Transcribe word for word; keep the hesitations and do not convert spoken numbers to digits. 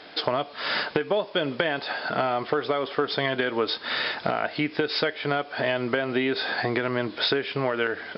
this one up. They've both been bent. Um, first, that was the first thing I did was uh, heat this section up and bend these and get them in position where they're